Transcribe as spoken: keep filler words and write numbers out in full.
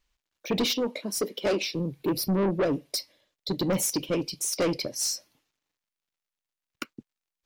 Traditional classification gives more weight to domesticated status.